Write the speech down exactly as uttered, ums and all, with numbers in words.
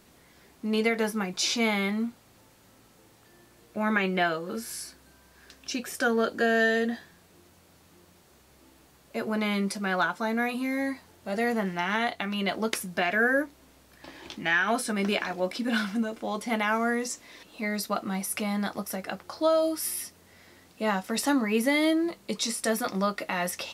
Neither does my chin or my nose. Cheeks still look good. It went into my laugh line right here. Other than that, I mean, it looks better now, so maybe I will keep it on for the full ten hours. Here's what my skin looks like up close. Yeah, for some reason, it just doesn't look as